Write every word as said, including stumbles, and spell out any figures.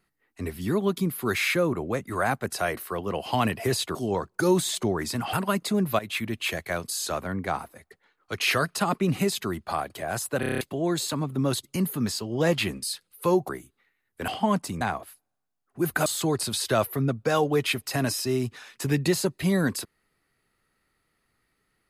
And if you're looking for a show to whet your appetite for a little haunted history or ghost stories, and I'd like to invite you to check out Southern Gothic, a chart-topping history podcast that explores some of the most infamous legends, folklore, and haunting South. We've got sorts of stuff from the Bell Witch of Tennessee to the disappearance of